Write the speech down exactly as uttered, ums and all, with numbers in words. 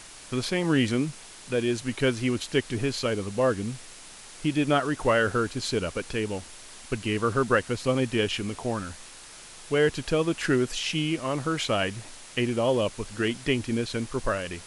For the same reason, that is, because he would stick to his side of the bargain, he did not require her to sit up at table, but gave her her breakfast on a dish in the corner, where, to tell the truth, she, on her side, ate it all up with great daintiness and propriety.